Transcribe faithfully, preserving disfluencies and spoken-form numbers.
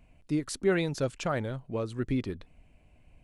The experience of China was repeated.